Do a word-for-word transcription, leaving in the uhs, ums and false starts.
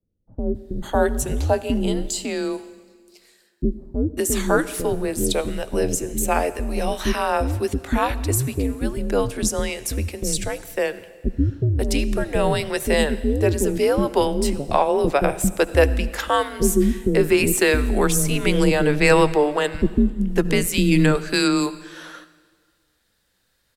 hearts and plugging into this heartful wisdom that lives inside that we all have. With practice, we can really build resilience. We can strengthen a deeper knowing within that is available to all of us, but that becomes evasive or seemingly unavailable when the busy you-know-who